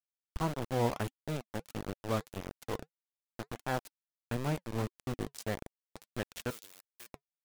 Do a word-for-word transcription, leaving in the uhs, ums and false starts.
On the whole, I think that he was lucky in choice, but perhaps I might be more prudent saying that children